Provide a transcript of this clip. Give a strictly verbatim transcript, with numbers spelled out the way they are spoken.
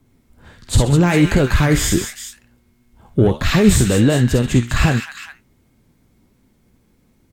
从那一刻开始，我开始的认真去看